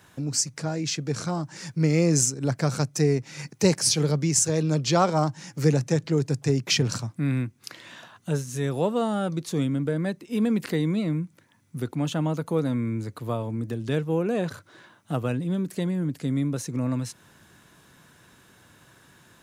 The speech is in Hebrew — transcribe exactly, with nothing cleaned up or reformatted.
המוסיקאי שבך מעז לקחת טקסט של רבי ישראל נג'רה ולתת לו את הטייק שלך. אז רוב הביצועים הם באמת, אם הם מתקיימים, וכמו שאמרת קודם, זה כבר מדלדל והולך, אבל אם הם מתקיימים, הם מתקיימים בסגנון המסוים.